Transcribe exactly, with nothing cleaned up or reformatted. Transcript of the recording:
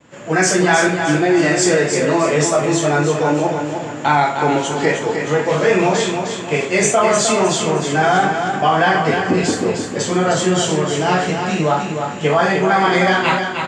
una señal y una evidencia de que no está funcionando como, uh, como sujeto. Recordemos que esta oración subordinada va a hablar de Cristo. Es una oración subordinada afectiva que va de alguna manera a